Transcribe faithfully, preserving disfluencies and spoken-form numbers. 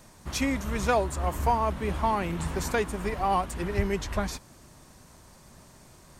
Achieved results are far behind the state of the art in image classification.